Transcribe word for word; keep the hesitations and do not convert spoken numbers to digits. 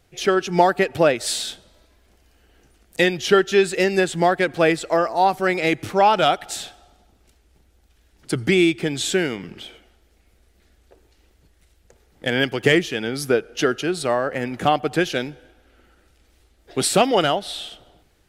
church marketplace. And churches in this marketplace are offering a product to be consumed. And an implication is that churches are in competition with someone else